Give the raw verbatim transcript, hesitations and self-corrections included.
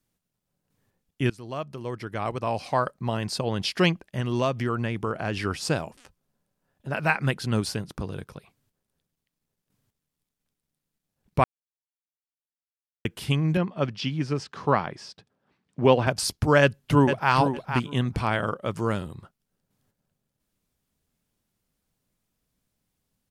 is love the Lord your God with all heart, mind, soul, and strength, and love your neighbor as yourself. And that, that makes no sense politically. But the kingdom of Jesus Christ will have spread throughout, throughout the empire of Rome.